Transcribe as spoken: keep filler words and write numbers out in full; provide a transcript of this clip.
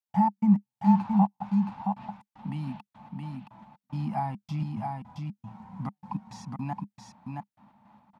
Having big heart, big heart, big, big, B I G I G, brightness, brightness,